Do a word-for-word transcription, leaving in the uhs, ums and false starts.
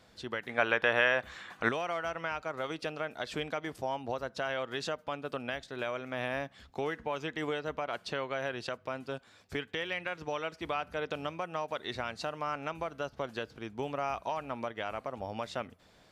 अच्छी बैटिंग कर लेते हैं। लोअर ऑर्डर में आकर रविचंद्रन अश्विन का भी फॉर्म बहुत अच्छा है और ऋषभ पंत तो नेक्स्ट लेवल में है। कोविड पॉजिटिव हुए थे पर अच्छे हो गए हैं ऋषभ पंत। फिर टेल एंडर्स बॉलर्स की बात करें तो नंबर नौ पर ईशांत शर्मा, नंबर दस पर जसप्रीत बुमराह और नंबर ग्यारह पर मोहम्मद शमी।